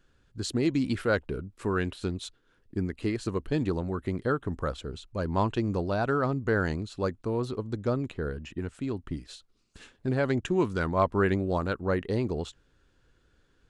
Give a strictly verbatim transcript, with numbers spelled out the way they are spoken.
This may be effected, for instance, in the case of a pendulum working air compressors, by mounting the latter on bearings like those of the gun carriage in a field piece, and having two of them operating one at right angles.